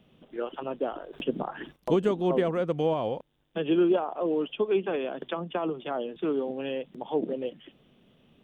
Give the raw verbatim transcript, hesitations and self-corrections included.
ပြီးတော့ဆန္ဒပြဖြစ်ပါတယ်ကိုကျော်ကိုတယောက်ရဲ့သဘောရောအဲဒီလိုရဟိုချုပ်ကိစ္စရအကြောင်းကြားလို့ရတယ်ဆိုရုံနဲ့မဟုတ်ဘဲနဲ့